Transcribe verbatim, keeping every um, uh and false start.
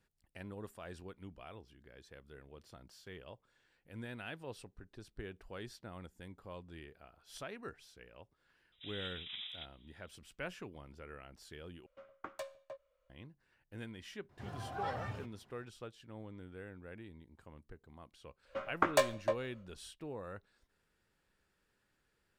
and notifies what new bottles you guys have there and what's on sale. And then I've also participated twice now in a thing called the uh, Cyber Sale, where um, you have some special ones that are on sale. You and then they ship to the store, and the store just lets you know when they're there and ready, and you can come and pick them up. So I've really enjoyed the store.